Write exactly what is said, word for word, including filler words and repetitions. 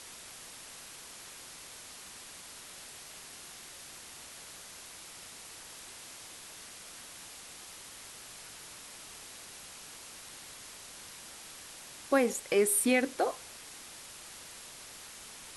Pues es cierto